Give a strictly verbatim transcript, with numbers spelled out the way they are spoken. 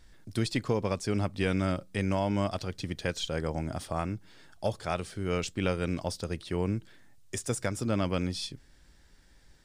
Durch die Kooperation habt ihr eine enorme Attraktivitätssteigerung erfahren, auch gerade für Spielerinnen aus der Region. Ist das Ganze dann aber nicht